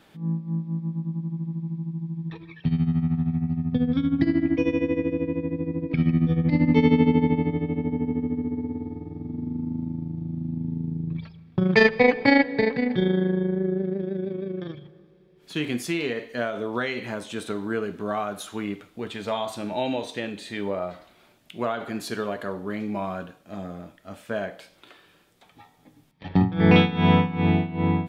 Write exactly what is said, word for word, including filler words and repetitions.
So you can see it, uh, the rate has just a really broad sweep, which is awesome, almost into uh, what I would consider like a ring mod uh, effect.